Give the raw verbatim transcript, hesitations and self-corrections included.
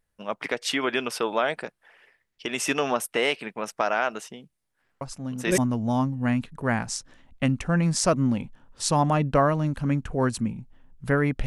um aplicativo ali no celular, cara, que ele ensina umas técnicas, umas paradas, assim. Rustling on the long rank grass, and turning suddenly, saw my darling coming towards me, very